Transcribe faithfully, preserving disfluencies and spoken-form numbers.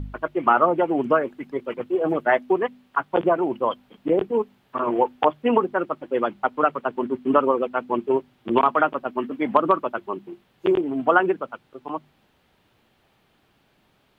ପାଖାପାଖି ବାର ହଜାର ଉର୍ଦ୍ଧ୍ୱ ଏକ୍ସିଟ୍ ଅଛନ୍ତି ଏବଂ ରାୟପୁରରେ ଆଠ ହଜାର ଉର୍ଦ୍ଧ୍ୱ ଅଛି। ଯେହେତୁ ପଶ୍ଚିମ ଓଡ଼ିଶାର କଥା କହିବା, ଝାରସୁଗୁଡ଼ା କଥା କୁହନ୍ତୁ, ସୁନ୍ଦରଗଡ଼ କଥା କୁହନ୍ତୁ, ନୂଆପଡ଼ା କଥା କୁହନ୍ତୁ କି ବରଗଡ଼ କଥା କୁହନ୍ତୁ କି ବଲାଙ୍ଗୀର କଥା କୁହନ୍ତୁ, ସମସ୍ତ